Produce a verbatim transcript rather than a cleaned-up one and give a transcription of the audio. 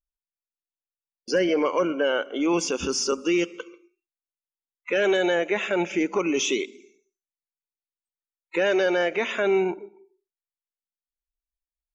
زي ما قلنا يوسف الصديق كان ناجحا في كل شيء، كان ناجحا